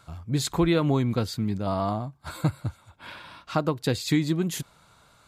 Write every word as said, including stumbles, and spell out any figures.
아, 미스 코리아 모임 같습니다. 하덕자 씨, 저희 집은 주,